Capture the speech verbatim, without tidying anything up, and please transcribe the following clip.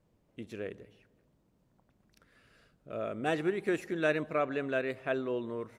icra edək. Məcburi köçkünlərin problemləri həll olunur.